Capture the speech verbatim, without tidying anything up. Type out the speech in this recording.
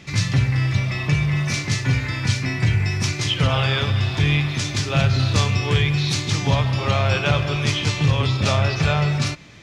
Triumph last some weeks to walk right out beneath your floor stars out.